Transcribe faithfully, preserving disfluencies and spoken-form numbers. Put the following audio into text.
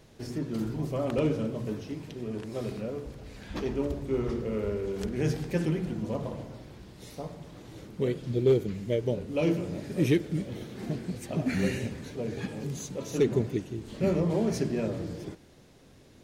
de Louvain, Leuven en Belgique, Louvain-la-Neuve, et donc euh, l'Université catholique de Louvain, pardon. Ça oui, de Leuven, mais bon. Leuven. Je... Voilà, Leuven. C'est compliqué. Non, non, non, c'est bien.